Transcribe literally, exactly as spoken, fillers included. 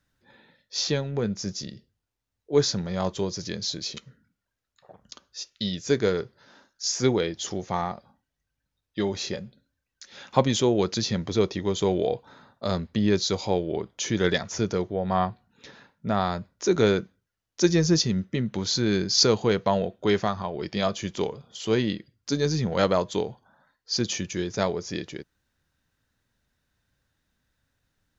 先问自己为什么要做这件事情，以这个思维出发优先。好比说我之前不是有提过说我嗯毕业之后我去了两次德国吗？那这个这件事情并不是社会帮我规范好我一定要去做，所以这件事情我要不要做是取决在我自己的决定。